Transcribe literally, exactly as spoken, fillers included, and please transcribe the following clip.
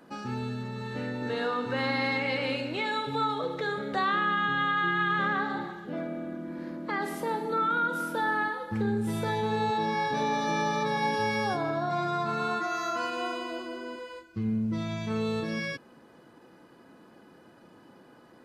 Meu bem, eu vou cantar essa nossa canção.